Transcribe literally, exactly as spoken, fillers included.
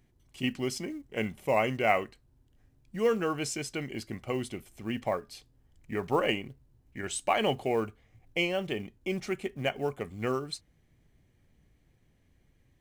Keep listening and find out. Your nervous system is composed of three parts: your brain, your spinal cord, and an intricate network of nerves